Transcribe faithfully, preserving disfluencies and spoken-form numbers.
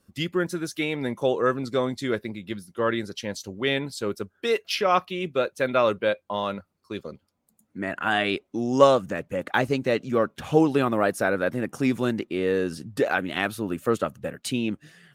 deeper into this game than Cole Irvin's going to. I think it gives the Guardians a chance to win. So it's a bit chalky, but ten dollars bet on Cleveland. Man, I love that pick. I think that you are totally on the right side of that. I think that Cleveland is, I mean, absolutely, first off, the better team.